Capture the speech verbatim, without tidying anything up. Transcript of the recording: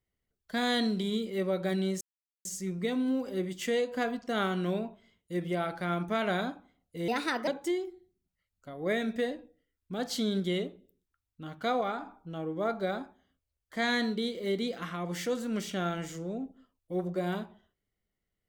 kandi ebaganisibwemu ebicweka bitaano ebya Kampala ahagati Kawempe, Makindye, Nakawa na Rubaga kandi eri aha bushozi mushanju obwa